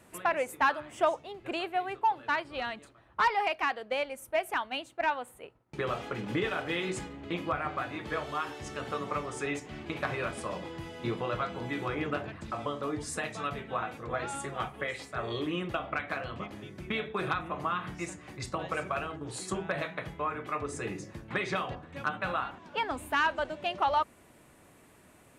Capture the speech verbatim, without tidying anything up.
Para o estado, um show incrível e contagiante. Olha o recado dele especialmente para você. Pela primeira vez em Guarapari, Bel Marques cantando para vocês em carreira solo. E eu vou levar comigo ainda a banda oito sete nove quatro. Vai ser uma festa linda pra caramba. Pipo e Rafa Marques estão preparando um super repertório para vocês. Beijão, até lá. E no sábado, quem coloca